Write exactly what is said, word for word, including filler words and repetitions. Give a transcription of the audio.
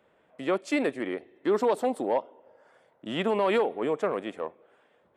比较近的距离，比如说我从左移动到右，我用正手击球，